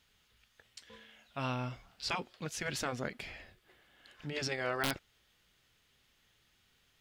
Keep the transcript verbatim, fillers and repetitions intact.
Uh, so let's see what it sounds like. I'm using a rack